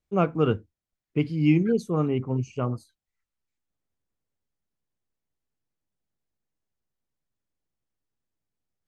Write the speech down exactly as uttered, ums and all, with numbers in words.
hakları. Peki yirmi yıl sonra neyi konuşacağımız?